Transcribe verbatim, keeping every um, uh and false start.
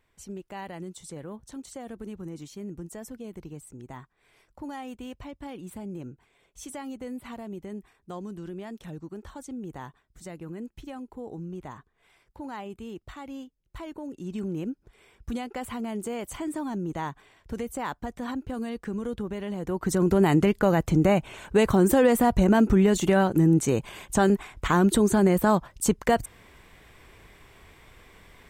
십니까? 라는 주제로 청취자 여러분이 보내주신 문자 소개해드리겠습니다. 콩 아이디 팔팔이사 님, 시장이든 사람이든 너무 누르면 결국은 터집니다. 부작용은 필연코 옵니다. 콩 아이디 팔공이육 님, 분양가 상한제 찬성합니다. 도대체 아파트 한 평을 금으로 도배를 해도 그 정도는 안 될 것 같은데 왜 건설회사 배만 불려주려는지 전 다음 총선에서 집값